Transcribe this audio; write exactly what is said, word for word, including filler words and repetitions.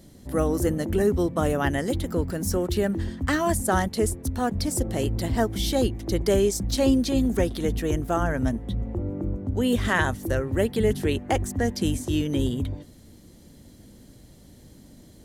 Roles in the Global Bioanalytical Consortium, our scientists participate to help shape today's changing regulatory environment. We have the regulatory expertise you need.